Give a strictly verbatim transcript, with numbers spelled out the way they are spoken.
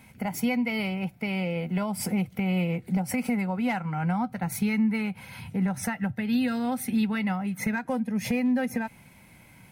trasciende este, los este, los ejes de gobierno, ¿no? Trasciende los, los periodos y bueno, y se va construyendo y se va